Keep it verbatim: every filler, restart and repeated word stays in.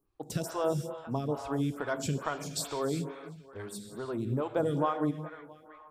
Tesla Model three production crunch story. There's really no better long read